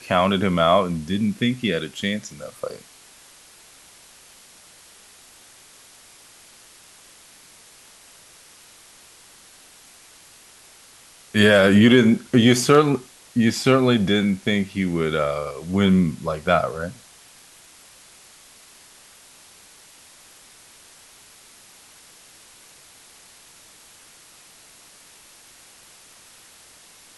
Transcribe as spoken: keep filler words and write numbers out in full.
counted him out and didn't think he had a chance in that fight. Yeah, you didn't. You certainly, you certainly didn't think he would uh, win like that, right?